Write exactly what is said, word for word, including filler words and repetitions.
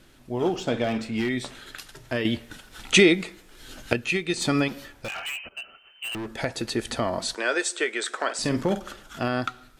We're also going to use a jig. A jig is something that is a repetitive task. Now this jig is quite simple. Uh,